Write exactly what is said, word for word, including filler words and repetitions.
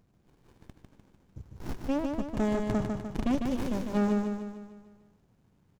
Третий сезон.